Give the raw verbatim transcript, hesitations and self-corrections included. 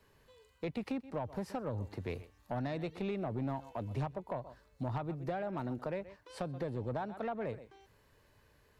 एटिकी professor रहुथिबे अनाय देखिली नवीन अध्यापक महाविद्यालय मानकरे सद्य योगदान कला बेले